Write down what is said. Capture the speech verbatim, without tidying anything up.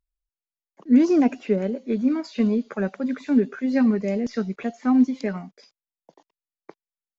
L'usine actuelle est dimensionnée pour la production de plusieurs modèles sur des plates-formes différentes.